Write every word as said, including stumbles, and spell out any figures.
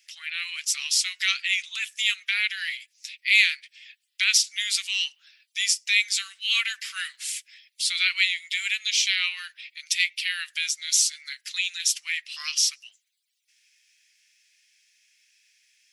point oh. It's also got a lithium battery. And best news of all, these things are waterproof. So that way you can do it in the shower and take care of business in the cleanest way possible.